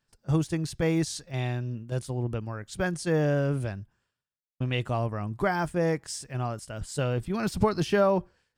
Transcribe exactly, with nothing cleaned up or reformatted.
hosting space, and that's a little bit more expensive, and we make all of our own graphics and all that stuff. So if you want to support the show,